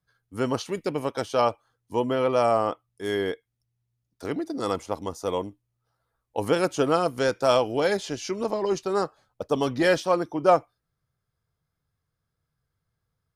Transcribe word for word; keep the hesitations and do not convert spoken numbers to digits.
ומשמיד אותה בבקשה, ואומר לה, תרימי את הנעליים שלך מהסלון. עוברת שנה, ואתה רואה ששום דבר לא השתנה. אתה מגיע ישר לנקודה.